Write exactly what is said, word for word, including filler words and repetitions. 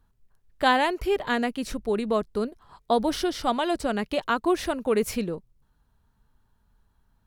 কারান্থের আনা কিছু পরিবর্তন অবশ্য সমালোচনাকে আকর্ষণ করেছিল।